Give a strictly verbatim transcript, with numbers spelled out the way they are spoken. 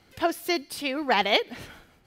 posted to Reddit